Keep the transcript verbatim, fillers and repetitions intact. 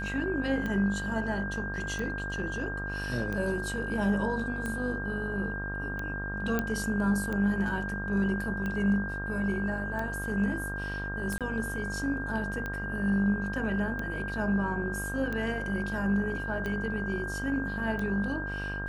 mümkün ve hani hala çok küçük çocuk. Evet. Ee, yani oğlunuzu e, dört yaşından sonra hani artık böyle kabullenip böyle ilerlerseniz e, sonrası için artık e, muhtemelen hani ekran bağımlısı ve e, kendini ifade edemediği için her yolu